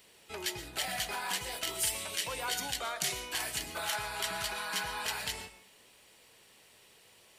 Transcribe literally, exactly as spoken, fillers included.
Ó yá júbà.